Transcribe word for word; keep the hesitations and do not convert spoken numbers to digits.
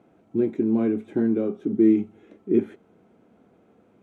Lincoln might have turned out to be if